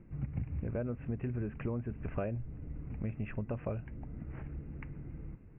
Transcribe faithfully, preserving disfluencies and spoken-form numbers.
Wir werden uns mit Hilfe des Klons jetzt befreien, wenn ich nicht runterfall.